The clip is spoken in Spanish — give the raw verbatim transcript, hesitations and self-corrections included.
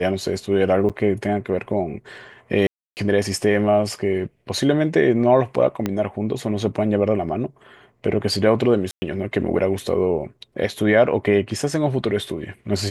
ya no sé, estudiar algo que tenga que ver con ingeniería de sistemas, que posiblemente no los pueda combinar juntos o no se puedan llevar de la mano, pero que sería otro de mis sueños, ¿no? Que me hubiera gustado estudiar o que quizás en un futuro estudie. No sé